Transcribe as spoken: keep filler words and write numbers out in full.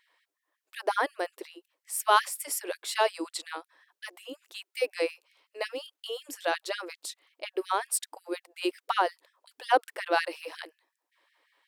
ਪ੍ਰਧਾਨ ਮੰਤਰੀ ਸਵਾਸਥਯ ਸੁਰਕਸ਼ਾ ਯੋਜਨਾ ਅਧੀਨ ਕੀਤੇ ਗਏ ਨਵੇਂ ਏਮਜ਼ ਰਾਜਾਂ ਵਿੱਚ ਐਡਵਾਂਸਡ ਕੋਵਿਡ ਦੇਖਭਾਲ ਉਪਲਬਧ ਕਰਵਾ ਰਹੇ ਹਨ।